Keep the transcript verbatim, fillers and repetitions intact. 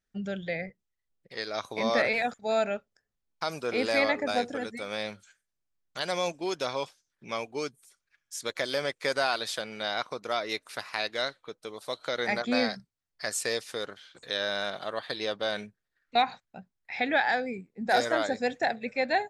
الحمد لله. ايه انت الاخبار؟ ايه اخبارك؟ الحمد ايه لله، فينك والله الفترة كله دي؟ تمام. انا موجود اهو، موجود. بس بكلمك كده علشان اخد رأيك في حاجة. كنت بفكر ان انا اكيد. اسافر، آه، اروح اليابان. تحفة، حلوة قوي. انت ايه اصلا رأيك؟ سافرت قبل كده؟